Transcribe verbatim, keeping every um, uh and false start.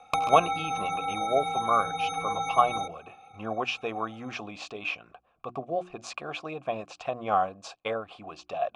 One evening, a wolf emerged from a pine wood near which they were usually stationed, but the wolf had scarcely advanced ten yards ere he was dead.